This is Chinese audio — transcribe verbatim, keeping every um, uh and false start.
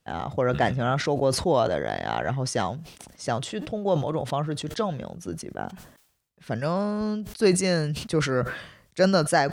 啊，或者感情上受过挫的人呀，然后想想去通过某种方式去证明自己吧。反正最近就是真的在